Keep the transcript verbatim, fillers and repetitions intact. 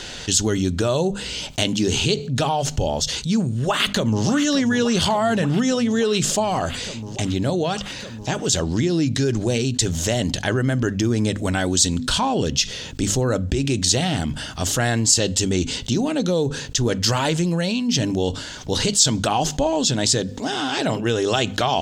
is where you go and you hit golf balls. You whack them really, really hard and really, really far. And you know what? That was a really good way to vent. I remember doing it when I was in college before a big exam. A friend said to me, do you want to go to a driving range and we'll we'll hit some golf balls? And I said, well, I don't really like golf.